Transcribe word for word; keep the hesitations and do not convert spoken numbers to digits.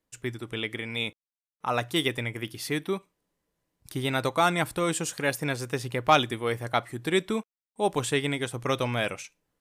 σπίτι του Πελεγκρινί, αλλά και για την εκδίκησή του. Και για να το κάνει αυτό ίσως χρειαστεί να ζητήσει και πάλι τη βοήθεια κάποιου τρίτου, όπως έγινε και στο πρώτο μέρος.